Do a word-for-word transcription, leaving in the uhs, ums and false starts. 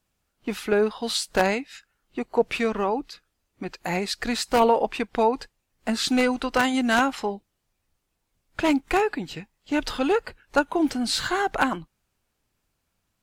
je vleugels stijf, je kopje rood, met ijskristallen op je poot en sneeuw tot aan je navel. Klein kuikentje, je hebt geluk, daar komt een schaap aan.